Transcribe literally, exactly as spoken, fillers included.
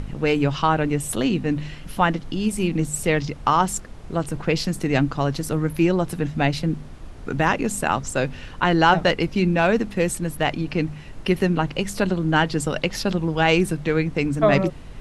wear your heart on your sleeve and find it easy necessarily to ask lots of questions to the oncologist or reveal lots of information about yourself. So I love yeah. that if you know the person is that, you can give them like extra little nudges or extra little ways of doing things, and oh. maybe